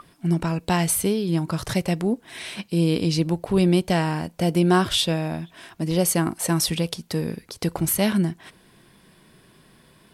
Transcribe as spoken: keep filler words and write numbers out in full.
On n'en parle pas assez, il est encore très tabou. Et, et j'ai beaucoup aimé ta, ta démarche. Euh, bah déjà, c'est un, c'est un sujet qui te, qui te concerne.